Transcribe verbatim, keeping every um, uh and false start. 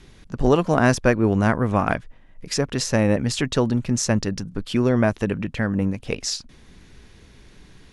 The political aspect we will not revive, except to say that Mister Tilden consented to the peculiar method of determining the case.